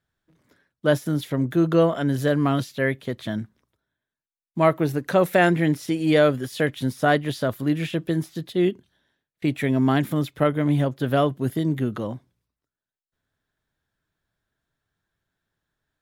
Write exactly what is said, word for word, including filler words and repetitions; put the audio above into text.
Lessons from Google and the Zen Monastery Kitchen. Mark was the co-founder and C E O of the Search Inside Yourself Leadership Institute, featuring a mindfulness program he helped develop within Google.